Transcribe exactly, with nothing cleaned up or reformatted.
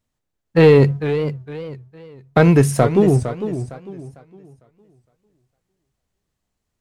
Eh, pan de sapú.